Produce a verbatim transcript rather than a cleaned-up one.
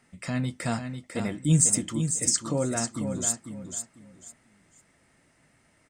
mecánica en el Institut Escola Industria.